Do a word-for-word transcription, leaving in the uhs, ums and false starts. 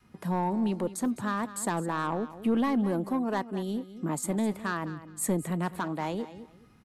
ท้องมีบทสัมภาษณ์สาวลาวอยู่หลายเมืองของรัฐนี้มาเสนอทานเชิญท่านรับฟังได้